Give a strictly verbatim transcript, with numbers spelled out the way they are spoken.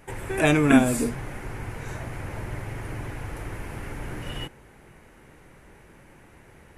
N बनाया तो